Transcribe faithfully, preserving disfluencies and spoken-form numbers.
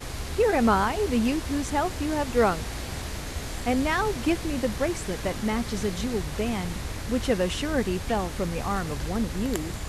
Here am I, the youth whose health you have drunk. And now give me the bracelet that matches a jeweled band, which of a surety fell from the arm of one of you.